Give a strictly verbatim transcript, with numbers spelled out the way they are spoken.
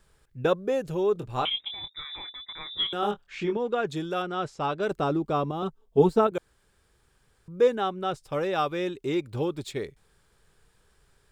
ડબ્બે ધોધ ભારતના શિમોગા જિલ્લાના સાગર તાલુકામાં હોસાગડ્ડે નામના સ્થળે આવેલ એક ધોધ છે.